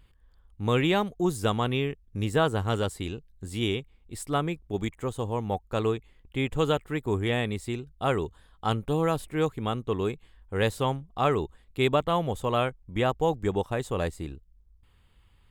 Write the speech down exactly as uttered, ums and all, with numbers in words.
মৰিয়াম-উজ-জামানীৰ নিজা জাহাজ আছিল যিয়ে ইছলামিক পবিত্ৰ চহৰ মক্কালৈ তীৰ্থযাত্ৰী কঢ়িয়াই আনিছিল আৰু আন্তঃৰাষ্ট্ৰীয় সীমান্তলৈ ৰেচম আৰু কেইবাটাও মছলাৰ ব্যাপক ব্যৱসায় চলাইছিল।